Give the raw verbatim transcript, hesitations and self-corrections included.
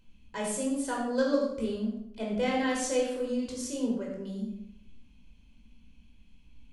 I sing some little thing, and then I say for you to sing with me.